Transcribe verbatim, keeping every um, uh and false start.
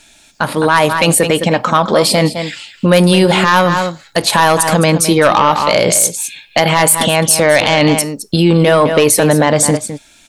of life, things that they can accomplish. And when you have a child come into your office that has cancer and you know based on the medicine